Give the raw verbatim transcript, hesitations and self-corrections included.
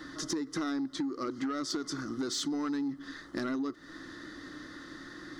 to take time to address it this morning, and I look